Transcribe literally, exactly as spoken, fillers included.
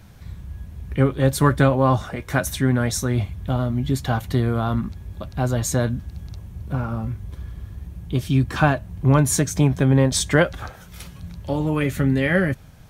it, it's worked out well. It cuts through nicely. Um, you just have to, um, as I said, um, if you cut one sixteenth of an inch strip all the way from there,